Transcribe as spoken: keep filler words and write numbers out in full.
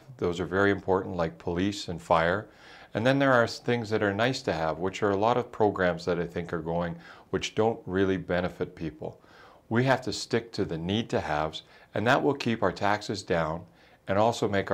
Those are very important, like police and fire. And then there are things that are nice to have, which are a lot of programs that I think are going, which don't really benefit people. We have to stick to the need to haves, and that will keep our taxes down and also make